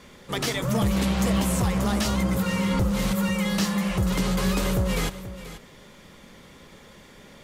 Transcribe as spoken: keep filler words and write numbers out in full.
I get it right, then I'll fight like